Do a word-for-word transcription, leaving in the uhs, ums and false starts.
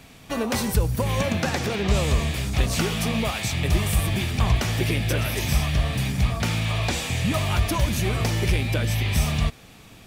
The mission so falling back, gotta know that you're too much, and this is the beat on. They can't touch this. Yo, I told you, they can't touch this.